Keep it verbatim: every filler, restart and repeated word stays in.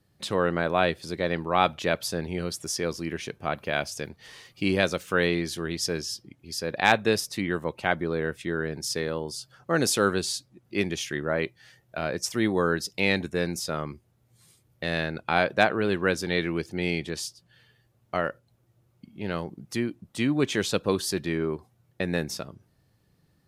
mentor in my life is a guy named Rob Jepson. He hosts the Sales Leadership Podcast, and he has a phrase where he says, he said, add this to your vocabulary if you're in sales or in a service industry, right? Uh, it's three words, and then some. And I, that really resonated with me. Just our, you know, do, do what you're supposed to do and then some.